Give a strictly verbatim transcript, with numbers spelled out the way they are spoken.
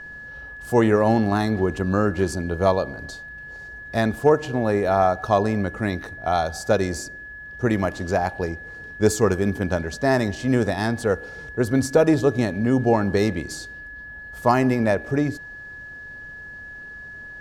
for your own language emerges in development. And fortunately, uh, Colleen McCrink uh, studies pretty much exactly this sort of infant understanding. She knew the answer. There's been studies looking at newborn babies, finding that pretty